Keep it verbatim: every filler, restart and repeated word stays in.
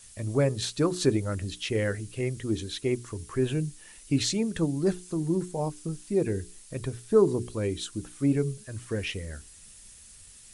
And when, still sitting on his chair, he came to his escape from prison, he seemed to lift the roof off the theater and to fill the place with freedom and fresh air.